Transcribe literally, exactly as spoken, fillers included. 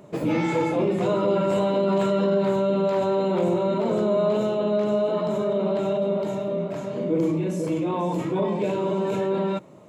روی سیاه رویا